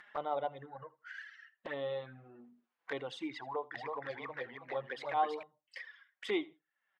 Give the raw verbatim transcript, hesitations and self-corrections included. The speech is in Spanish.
Pan habrá menú, ¿no? Eh, pero sí, seguro que se come bien, un buen pescado. Sí,